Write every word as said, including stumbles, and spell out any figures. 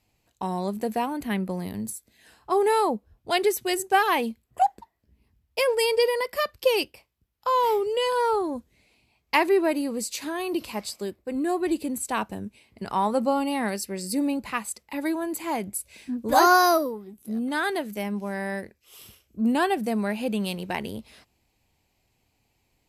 All of the Valentine balloons. Oh no! One just whizzed by. It landed in a cupcake. Oh no! Everybody was trying to catch Luke, but nobody can stop him. And all the bow and arrows were zooming past everyone's heads. Bows! None of them were, none of them were hitting anybody.